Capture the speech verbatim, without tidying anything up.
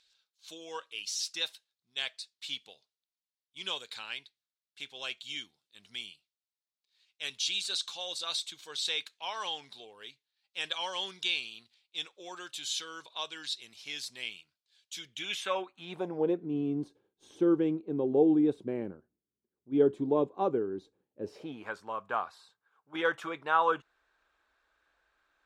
for a stiff-necked people. You know the kind. People like you and me. And Jesus calls us to forsake our own glory and our own gain in order to serve others in his name. To do so even when it means serving in the lowliest manner. We are to love others as he has loved us. We are to acknowledge